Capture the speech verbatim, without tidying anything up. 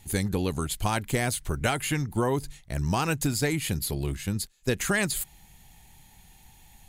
Thing delivers podcast production, growth, and monetization solutions that transform